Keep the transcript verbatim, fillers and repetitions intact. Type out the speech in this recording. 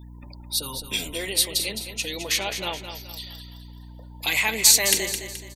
So there it is once again. Show you one more shot. Now I haven't sanded